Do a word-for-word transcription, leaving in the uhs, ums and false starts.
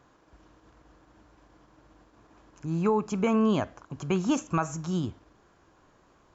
ее у тебя нет у тебя есть мозги